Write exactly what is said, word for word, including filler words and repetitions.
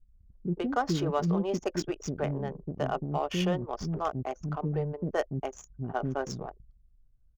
Because she was only six weeks pregnant, the abortion was not as complicated as her first one.